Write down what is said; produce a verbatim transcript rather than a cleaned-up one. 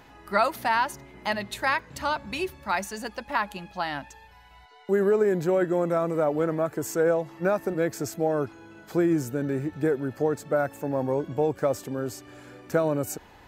grow fast, and attract top beef prices at the packing plant. We really enjoy going down to that Winnemucca sale. Nothing makes us more pleased than to get reports back from our bull customers telling us